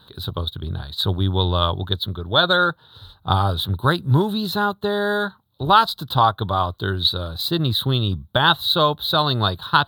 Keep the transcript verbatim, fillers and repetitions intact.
is supposed to be nice. So we will uh, we'll get some good weather, uh, some great movies out there, lots to talk about. There's uh, Sydney Sweeney bath soap selling like hot